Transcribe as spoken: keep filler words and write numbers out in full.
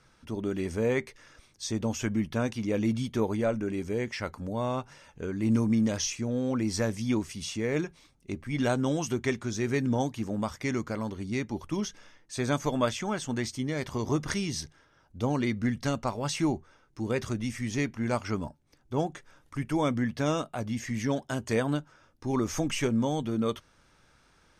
autour de l'évêque. C'est dans ce bulletin qu'il y a l'éditorial de l'évêque chaque mois, euh, les nominations, les avis officiels, et puis l'annonce de quelques événements qui vont marquer le calendrier pour tous. Ces informations, elles sont destinées à être reprises dans les bulletins paroissiaux pour être diffusées plus largement. Donc, plutôt un bulletin à diffusion interne pour le fonctionnement de notre